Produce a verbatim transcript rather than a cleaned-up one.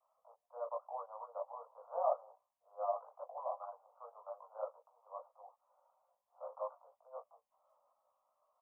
et Baskonia võidab võõrsil Reali ja Kristjan Kullamäe siis võidumängus Real Betis'i vastu sai kaksteist minutit.